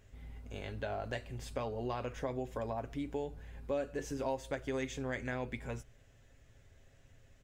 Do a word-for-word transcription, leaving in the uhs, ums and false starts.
and uh, that can spell a lot of trouble for a lot of people. But this is all speculation right now because